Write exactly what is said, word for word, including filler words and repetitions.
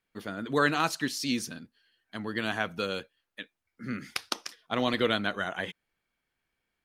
We're fine. We're in Oscar season, and we're gonna have the. I don't want to go down that route. I